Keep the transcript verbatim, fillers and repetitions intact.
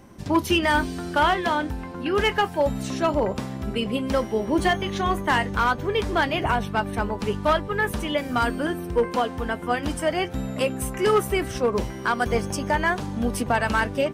পুচিনা, Kurlon, eureka Forbes সহ বিভিন্ন বহুজাতিক সংস্থার আধুনিক মানের আসবাব সামগ্রী, কল্পনা স্টিল এন্ড মার্বেলস ও কল্পনা ফার্নিচারের এক্সক্লুসিভ শোরুম। আমাদের ঠিকানা মুচিপাড়া মার্কেট,